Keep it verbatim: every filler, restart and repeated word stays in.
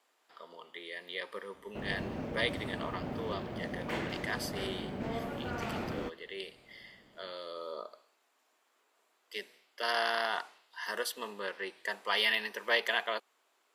kemudian ya berhubungan baik dengan orang tua, menjaga komunikasi gitu-gitu. Jadi eh, kita harus memberikan pelayanan yang terbaik, karena kalau